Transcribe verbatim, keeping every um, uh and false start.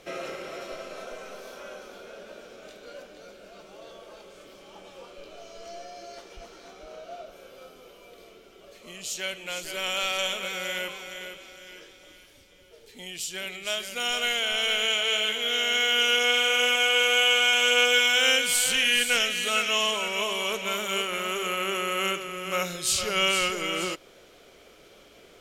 پیش نظر پیش نظر سینه زنان محشر